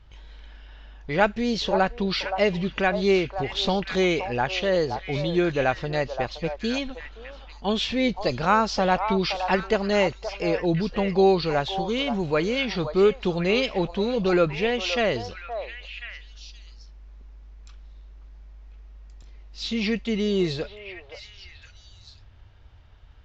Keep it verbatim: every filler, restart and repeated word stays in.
J'appuie sur la touche F du clavier pour centrer la chaise au milieu de la fenêtre perspective. Ensuite, grâce à la touche Alternate et au bouton gauche de la souris, vous voyez, je peux tourner autour de l'objet chaise. Si j'utilise